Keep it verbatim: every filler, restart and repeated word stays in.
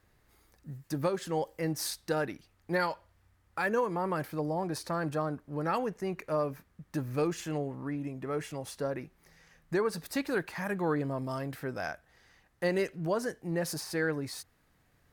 devotional and study. Now, I know in my mind for the longest time, John, when I would think of devotional reading, devotional study, there was a particular category in my mind for that. And it wasn't necessarily